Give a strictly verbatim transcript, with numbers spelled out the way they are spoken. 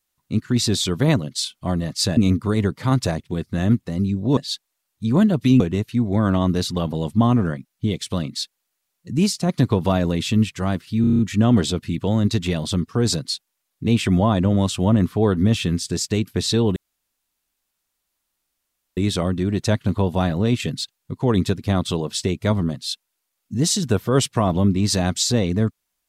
increases surveillance, Arnett said, in greater contact with them than you would. You end up being good if you weren't on this level of monitoring, he explains. These technical violations drive huge numbers of people into jails and prisons. Nationwide, almost one in four admissions to state facilities are due to technical violations, according to the Council of State Governments. This is the first problem these apps say they're